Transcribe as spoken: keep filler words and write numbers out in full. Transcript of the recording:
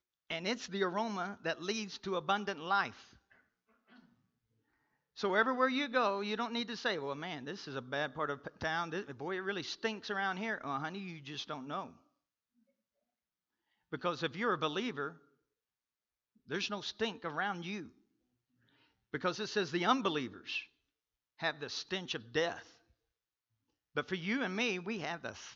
And it's the aroma that leads to abundant life. So everywhere you go, you don't need to say, well, man, this is a bad part of town. This, boy, it really stinks around here. Oh, honey, you just don't know. Because if you're a believer, there's no stink around you. Because it says the unbelievers have the stench of death. But for you and me, we have the